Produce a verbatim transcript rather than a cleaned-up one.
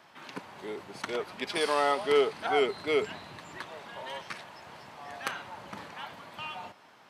Good, the steps. Get your head around. Good, good, good.